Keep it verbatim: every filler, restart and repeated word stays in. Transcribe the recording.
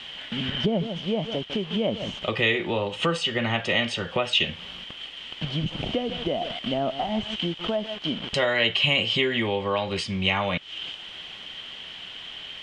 Yes, yes, I said yes. Okay, well, first you're gonna have to answer a question. You said that. Now ask your question. Sorry, I can't hear you over all this meowing.